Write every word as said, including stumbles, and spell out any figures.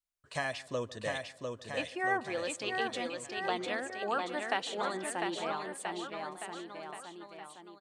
Cash flow today. Cash flow today. If you're a real estate agent, lender, or professional in Sunnyvale,